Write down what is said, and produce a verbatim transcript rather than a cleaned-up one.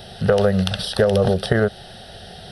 building skill level two.